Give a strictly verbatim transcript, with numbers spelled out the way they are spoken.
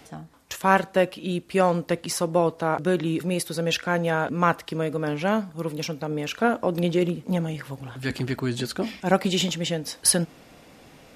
Czwartek i piątek i sobota byli w miejscu zamieszkania matki mojego męża, również on tam mieszka. Od niedzieli nie ma ich w ogóle. W jakim wieku jest dziecko? Rok i dziesięć miesięcy, syn.